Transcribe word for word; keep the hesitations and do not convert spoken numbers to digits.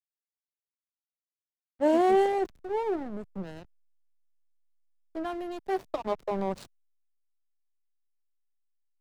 へえ、そうなんですね。ちなみにテストのその